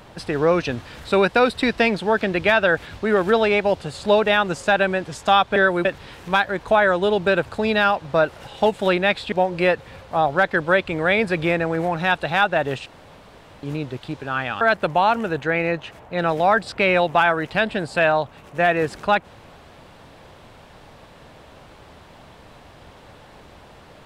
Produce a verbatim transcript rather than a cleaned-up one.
erosion. So with those two things working together, we were really able to slow down the sediment, to stop it. We might require a little bit of clean out, but hopefully next year won't get uh, record-breaking rains again and we won't have to have that issue. You need to keep an eye on. We're at the bottom of the drainage in a large-scale bioretention cell that is collecting